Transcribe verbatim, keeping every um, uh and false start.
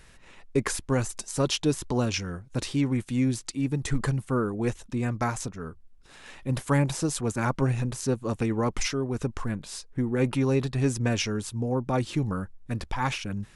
expressed such displeasure that he refused even to confer with the ambassador, and Francis was apprehensive of a rupture with a prince who regulated his measures more by humor and passion